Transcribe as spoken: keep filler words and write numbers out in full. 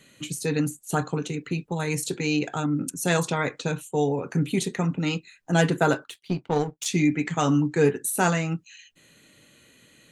interested in psychology of people. I used to be um, sales director for a computer company, and I developed people to become good at selling.